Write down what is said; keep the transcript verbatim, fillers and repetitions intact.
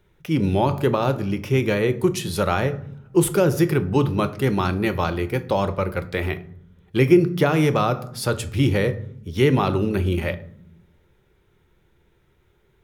کہ موت کے بعد لکھے گئے کچھ ذرائع اس کا ذکر بدھ مت کے ماننے والے کے طور پر کرتے ہیں، لیکن کیا یہ بات سچ بھی ہے یہ معلوم نہیں ہے۔